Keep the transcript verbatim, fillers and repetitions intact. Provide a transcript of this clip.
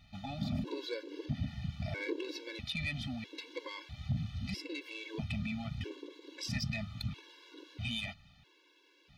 Also, those are uh, those humanitarians who will think about this interview, what can be worked to assist them here.